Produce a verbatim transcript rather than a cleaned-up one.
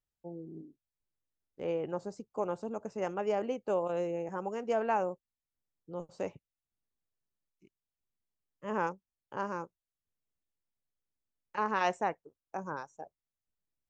un- eh, no sé si conoces lo que se llama diablito, eh, jamón endiablado, no sé. Ajá, ajá, ajá, exacto, ajá, exacto.